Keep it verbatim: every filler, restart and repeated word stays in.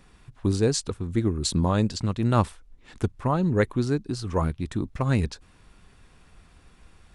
Possessed of a vigorous mind is not enough. The prime requisite is rightly to apply it.